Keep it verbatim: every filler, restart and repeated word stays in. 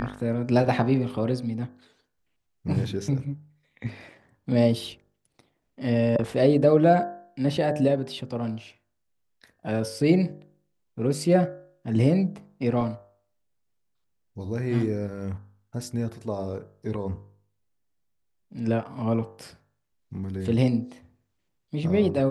اختيارات؟ لا ده حبيبي الخوارزمي ده. ماشي اسأل. ماشي. آه، في أي دولة نشأت لعبة الشطرنج؟ آه، الصين، روسيا، الهند، إيران. والله ها. آه، حاسس ان هي هتطلع ايران. لا غلط. امال في ايه؟ الهند. مش بعيد اه. أوي.